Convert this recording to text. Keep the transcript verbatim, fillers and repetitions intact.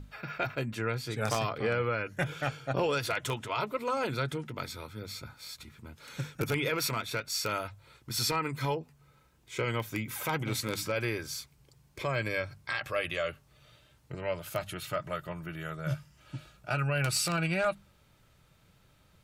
Jurassic, Jurassic Park, Park, yeah, man. Oh, yes, I talk to I've got lines. I talk to myself. Yes, uh, stupid man. But thank you ever so much. That's uh, Mister Simon Cole showing off the fabulousness that is Pioneer App Radio with a rather fatuous fat bloke on video there. Adam Rayner signing out.